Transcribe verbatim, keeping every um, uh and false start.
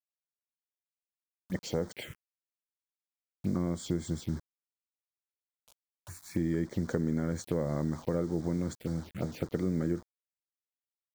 Exacto. No, sí, sí, sí. Sí, hay que encaminar esto a mejor algo bueno, esto, a sacarle el mayor